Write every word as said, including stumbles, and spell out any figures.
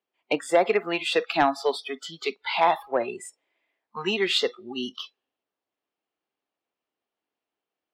Executive Leadership Council Strategic Pathways Leadership Week